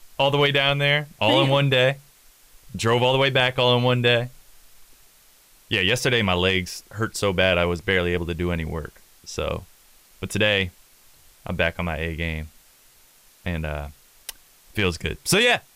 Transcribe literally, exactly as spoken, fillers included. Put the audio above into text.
all the way down there, all Damn. in one day. Drove all the way back all in one day. Yeah, yesterday my legs hurt so bad I was barely able to do any work. So, but today I'm back on my A game, and uh, feels good. So yeah,